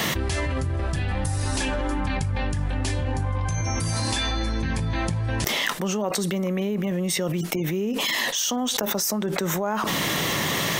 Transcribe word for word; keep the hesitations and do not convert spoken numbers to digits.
Bonjour à tous bien-aimés, bienvenue sur Vie T V. Change ta façon de te voir.